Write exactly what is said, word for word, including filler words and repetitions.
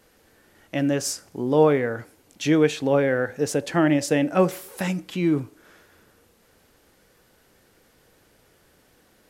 And this lawyer, Jewish lawyer, this attorney is saying, oh, thank you.